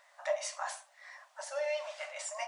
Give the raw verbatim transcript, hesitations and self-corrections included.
たりします。そういう意味でですね、